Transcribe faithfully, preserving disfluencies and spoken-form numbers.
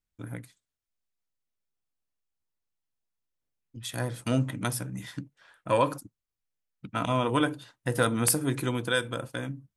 ولا حاجة. مش عارف، ممكن مثلا يعني او اكتر. اه انا بقول لك هتبقى بمسافة الكيلومترات بقى، فاهم.